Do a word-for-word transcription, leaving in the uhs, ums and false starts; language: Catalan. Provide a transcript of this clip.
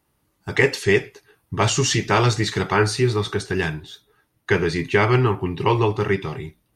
Aquest fet va suscitar les discrepàncies dels castellans, que desitjaven el control del territori.